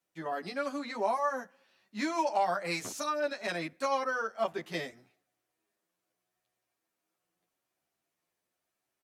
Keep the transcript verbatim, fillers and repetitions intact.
you are. And you know who you are? You are a son and a daughter of the King.